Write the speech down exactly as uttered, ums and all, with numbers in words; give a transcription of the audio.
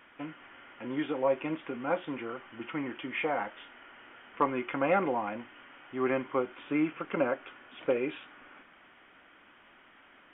and use it like instant messenger between your two shacks. From the command line, you would input C for connect, space,